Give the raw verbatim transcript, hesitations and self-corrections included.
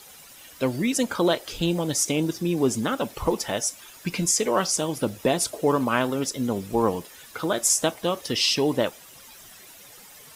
The reason Colette came on the stand with me was not a protest. We consider ourselves the best quarter milers in the world. Colette stepped up to show that